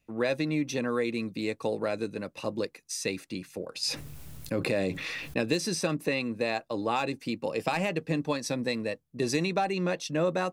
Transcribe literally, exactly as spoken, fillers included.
revenue-generating vehicle rather than a public safety force. Okay. Now, this is something that a lot of people, if I had to pinpoint something that, does anybody much know about